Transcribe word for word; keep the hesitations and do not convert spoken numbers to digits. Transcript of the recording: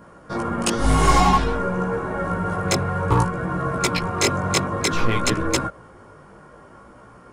Chicken.